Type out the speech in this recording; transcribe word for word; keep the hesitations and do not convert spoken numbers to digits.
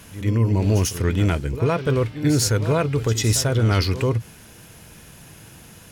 din urmă monstrul din adâncul apelor, însă doar după ce îi sare în ajutor